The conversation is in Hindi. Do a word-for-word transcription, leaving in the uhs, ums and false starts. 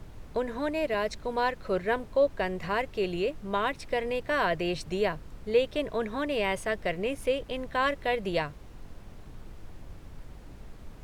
उन्होंने राजकुमार खुर्रम को कंधार के लिए मार्च करने का आदेश दिया, लेकिन उन्होंने ऐसा करने से इनकार कर दिया।